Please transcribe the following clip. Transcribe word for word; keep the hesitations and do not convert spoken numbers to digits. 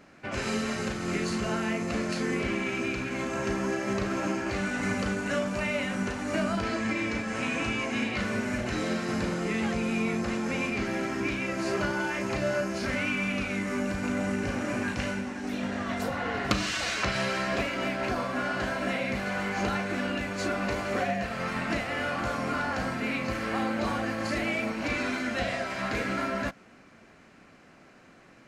It's like a dream. The wind don't repeat it. You're here with me. It's like a dream. When you call my name, it's like a little prayer. Down on my knees, I wanna take you there. In the